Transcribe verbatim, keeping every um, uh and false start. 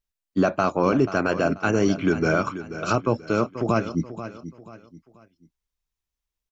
La parole est à Madame Annaïg Le Meur, rapporteure pour avis.